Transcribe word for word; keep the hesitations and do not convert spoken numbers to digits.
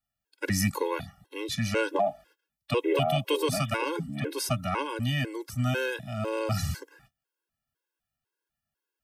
rizikové. Čiže no, to, to, to, toto sa dá, toto sa dá a nie je nutné uh,